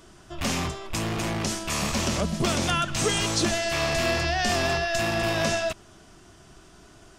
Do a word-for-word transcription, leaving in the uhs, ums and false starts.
Burn my bridges.